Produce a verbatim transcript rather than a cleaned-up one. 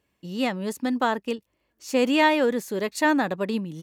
ഈ അമ്യൂസ്മെന്റ് പാർക്കിൽ ശരിയായ ഒരു സുരക്ഷാ നടപടിയും ഇല്ല.